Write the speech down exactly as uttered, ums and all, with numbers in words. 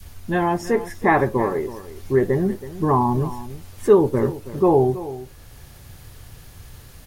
There are six categories: ribbon, bronze, silver, gold.